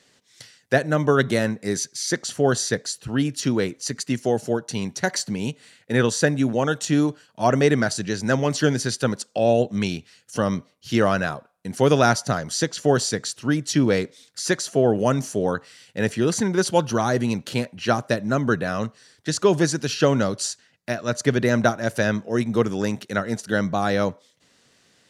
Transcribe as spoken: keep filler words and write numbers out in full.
That number again is six four six, three two eight, six four one four. Text me, and it'll send you one or two automated messages. And then once you're in the system, it's all me from here on out. And for the last time, six four six, three two eight, six four one four. And if you're listening to this while driving and can't jot that number down, just go visit the show notes at lets give a damn dot f m, or you can go to the link in our Instagram bio